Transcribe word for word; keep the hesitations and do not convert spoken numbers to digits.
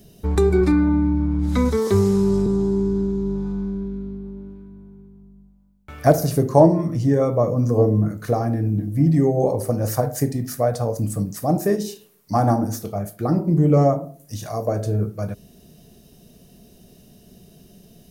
Herzlich willkommen hier bei unserem kleinen Video von der Site City zwanzig fünfundzwanzig. Mein Name ist Ralf Blankenbühler. Ich arbeite bei der